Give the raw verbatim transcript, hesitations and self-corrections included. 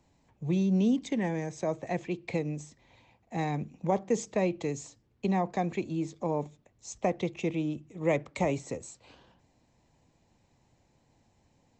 We need to know as South Africans um, what the status in our country is of statutory rape cases.